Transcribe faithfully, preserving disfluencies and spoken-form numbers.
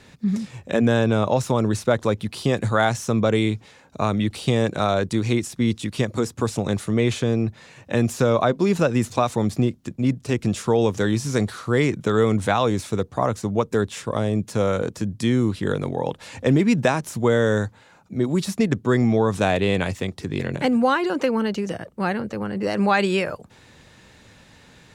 Mm-hmm. And then uh, also on respect, like you can't harass somebody, um, you can't uh, do hate speech, you can't post personal information. And so I believe that these platforms need, need to take control of their uses and create their own values for the products of what they're trying to, to do here in the world. And maybe that's where I mean, we just need to bring more of that in, I think, to the internet. And why don't they want to do that? Why don't they want to do that? And why do you?